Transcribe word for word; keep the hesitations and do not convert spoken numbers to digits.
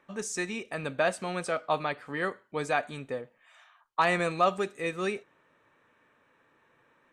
the city, and the best moments of my career was at Inter. I am in love with Italy.